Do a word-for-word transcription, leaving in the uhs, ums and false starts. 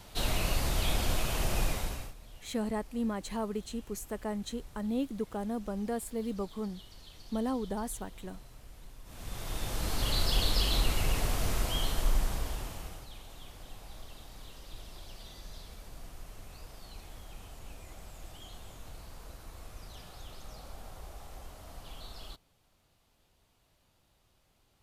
शहरातली माझ्या आवडीची पुस्तकांची अनेक दुकानं बंद असलेली बघून मला उदास वाटलं.